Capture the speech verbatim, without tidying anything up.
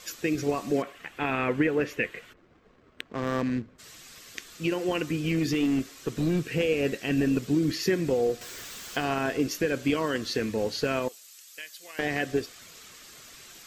things a lot more uh, realistic. Um, you don't want to be using the blue pad and then the blue symbol uh, instead of the orange symbol. So that's why I had this